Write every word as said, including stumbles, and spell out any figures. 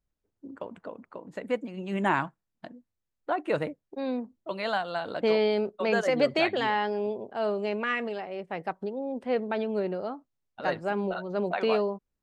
cậu cậu cậu sẽ viết như như nào đó, kiểu thế. Ừ. Có nghĩa là là là thì cậu, cậu mình sẽ biết tiếp là ở ừ, ngày mai mình lại phải gặp những thêm bao nhiêu người nữa, đặt ra một ra mục tiêu.